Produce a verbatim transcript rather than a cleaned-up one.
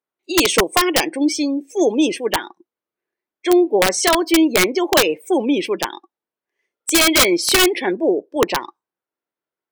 艺术发展中心副秘书长，中国萧军研究会副秘书长，兼任宣传部部长。